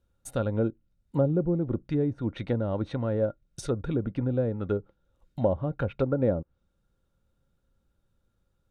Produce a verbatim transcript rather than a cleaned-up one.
സ്ഥലങ്ങൾ നല്ലപോലെ വൃത്തിയായി സൂക്ഷിക്കാൻ ആവശ്യമായ ശ്രദ്ധ ലഭിക്കുന്നില്ല എന്നത് മഹാകഷ്ടം തന്നെയാണ്.